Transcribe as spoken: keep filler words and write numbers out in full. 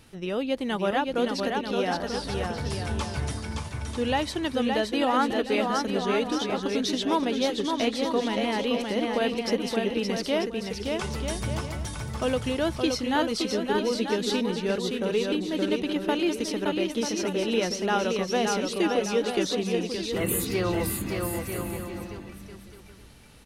Για την αγορά πρώτης κατοικίας. Τουλάχιστον εβδομήντα δύο άνθρωποι έχασαν τη ζωή τους από τον σεισμό μεγέθους έξι κόμμα εννέα Ρίχτερ που έπληξε τις Φιλιππίνες και ολοκληρώθηκε η συνάντηση του Υπουργού Δικαιοσύνης Γιώργου Φλωρίδη με την επικεφαλής της Ευρωπαϊκής Εισαγγελίας Λάουρα Κοβέση στο Υπουργείο Δικαιοσύνης.